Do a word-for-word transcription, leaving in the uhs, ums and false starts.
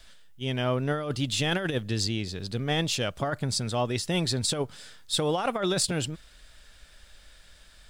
you know, neurodegenerative diseases, dementia, Parkinson's, all these things. And so, so a lot of our listeners